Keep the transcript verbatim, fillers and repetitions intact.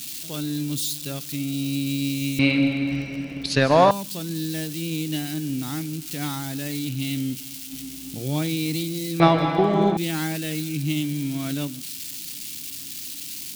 المستقيم صراط الذين أنعمت عليهم غير المغضوب عليهم ولا الضالين.